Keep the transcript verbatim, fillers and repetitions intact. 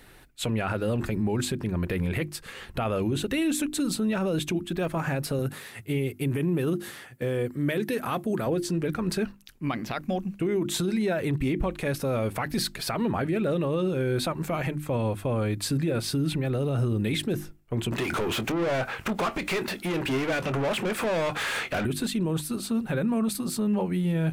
som jeg har lavet omkring målsætninger med Daniel Hecht, der har været ude. Så det er et stykke tid siden, jeg har været i studiet, derfor har jeg taget øh, en ven med. Øh, Malte Arbo Lauritsen, velkommen til. Mange tak, Morten. Du er jo tidligere N B A-podcaster, faktisk sammen med mig. Vi har lavet noget øh, sammen førhen for, for et tidligere side, som jeg lavede, der hed Naismith punktum d k. Så du er, du er godt bekendt i N B A-verdenen, og du var også med for, jeg har lyst til at sige en måneds tid siden, halvanden måneds tid siden, hvor vi, øh,